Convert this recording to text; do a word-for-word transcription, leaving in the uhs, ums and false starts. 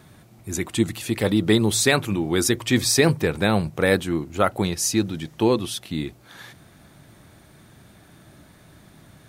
Executive que fica ali bem no centro do Executive Center, né? Um prédio já conhecido de todos que